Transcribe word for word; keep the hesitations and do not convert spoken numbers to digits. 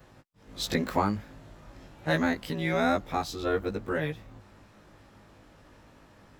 Stink one. Hey mate, can you uh, pass us over the bread?